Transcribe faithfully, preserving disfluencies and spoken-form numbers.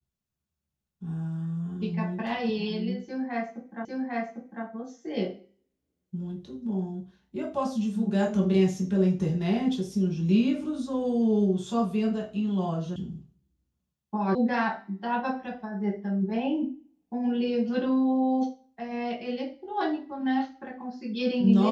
Ah, Fica muito para bom, eles e o resto para e o resto para você. muito bom. E eu posso divulgar Uhum. também assim pela internet, assim, os livros ou só venda em loja? Pode. O ga- Dava para fazer também um livro é, eletrônico, né? Para conseguirem